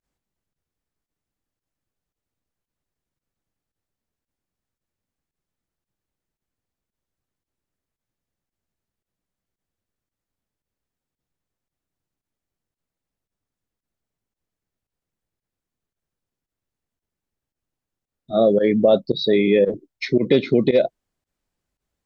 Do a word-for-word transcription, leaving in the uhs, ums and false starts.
हाँ भाई, बात तो सही है। छोटे छोटे